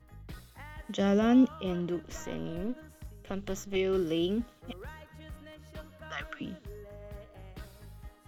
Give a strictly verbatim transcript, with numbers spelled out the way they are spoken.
Jalan Endut Senin, Compassvale Lane, and Library.